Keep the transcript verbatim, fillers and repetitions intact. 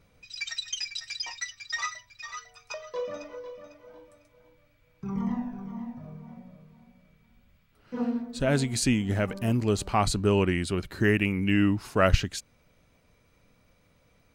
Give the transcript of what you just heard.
So as you can see, you have endless possibilities with creating new, fresh